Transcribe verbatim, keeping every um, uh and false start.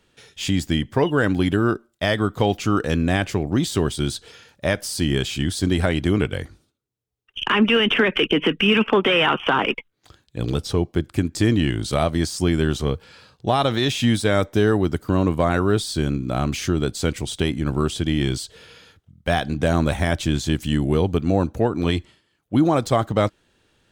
She's the program leader, agriculture and natural resources at C S U. Cindy, how are you doing today? I'm doing terrific. It's a beautiful day outside. And let's hope it continues. Obviously, there's a lot of issues out there with the coronavirus, and I'm sure that Central State University is batting down the hatches, if you will. But more importantly, we want to talk about